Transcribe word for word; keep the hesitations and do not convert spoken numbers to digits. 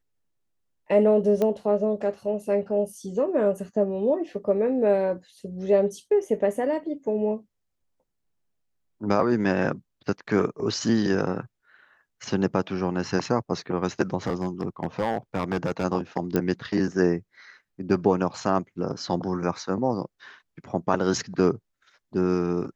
Un an, deux ans, trois ans, quatre ans, cinq ans, six ans, mais à un certain moment, il faut quand même euh, se bouger un petit peu. C'est pas ça la vie pour moi. Bah oui, mais peut-être que aussi, euh, ce n'est pas toujours nécessaire parce que rester dans sa zone de confort permet d'atteindre une forme de maîtrise et, et de bonheur simple euh, sans bouleversement. Tu prends pas le risque de, de,